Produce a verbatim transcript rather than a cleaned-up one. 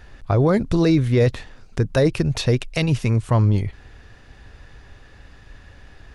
I won't believe yet that they can take anything from you.